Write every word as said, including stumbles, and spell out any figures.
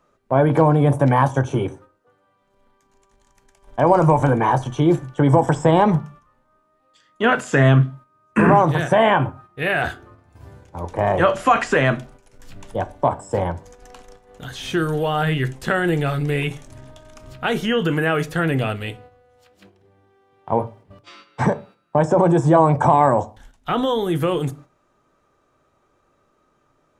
Why are we going against the Master Chief? I don't want to vote for the Master Chief. Should we vote for Sam? You know what, Sam? We're voting yeah. for Sam. Yeah. Okay. Yo, fuck Sam. Yeah, fuck Sam. Not sure why you're turning on me. I healed him and now he's turning on me. Oh. Why is someone just yelling Carl? I'm only voting.